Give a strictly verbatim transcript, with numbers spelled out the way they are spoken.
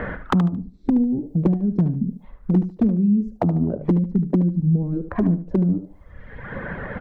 Uh, so well done. The stories are there to build moral character